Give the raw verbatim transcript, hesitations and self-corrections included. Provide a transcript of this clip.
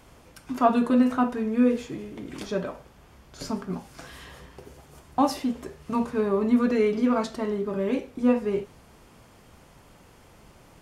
enfin de connaître un peu mieux, et j'adore, tout simplement. Ensuite, donc euh, au niveau des livres achetés à la librairie, il y avait